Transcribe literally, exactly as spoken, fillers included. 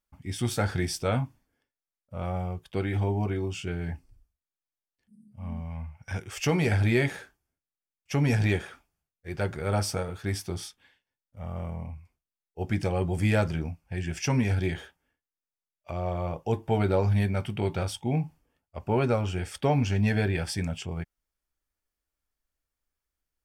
Isusa Krista, ktorý hovoril, že v čom je hriech, v čom je hriech. Hej, tak raz sa Kristus opýtal alebo vyjadril, hej, že v čom je hriech. A odpovedal hneď na túto otázku a povedal, že v tom, že neveria v Syna človeka.